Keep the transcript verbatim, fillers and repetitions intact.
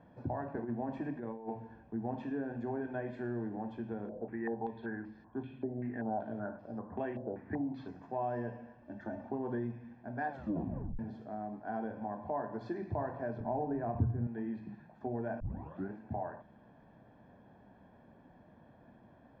The park that we want you to go. We want you to enjoy the nature. We want you to, to be able to just be in a, in a, in a place of peace and quiet and tranquility. And that's um, out at Mar Park. The city park has all the opportunities for that park.